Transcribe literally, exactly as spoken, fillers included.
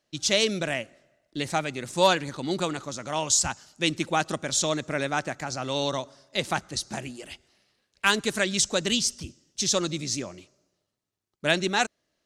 dicembre le fa venire fuori, perché comunque è una cosa grossa, ventiquattro persone prelevate a casa loro e fatte sparire. Anche fra gli squadristi ci sono divisioni. Brandimar